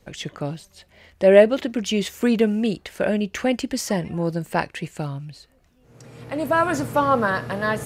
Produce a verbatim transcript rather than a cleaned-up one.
costs, they're able to produce freedom meat for only twenty percent more than factory farms. And if I was a farmer and I